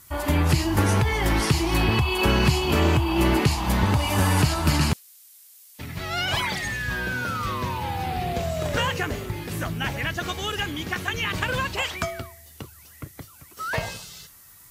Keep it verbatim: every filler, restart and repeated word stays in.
そんなヘナチョコボールが味方に当たるわけ。